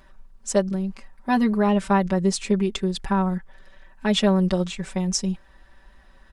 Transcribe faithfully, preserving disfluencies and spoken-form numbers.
said Link, rather gratified by this tribute to his power. "I shall indulge your fancy."